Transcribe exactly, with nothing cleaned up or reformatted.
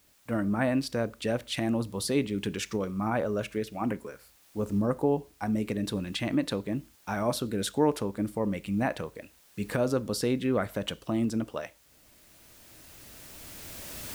During my end step, Jeff channels Boseiju to destroy my illustrious Wanderglyph. With Merkle, I make it into an enchantment token. I also get a squirrel token for making that token. Because of Boseiju, I fetch a Plains into play.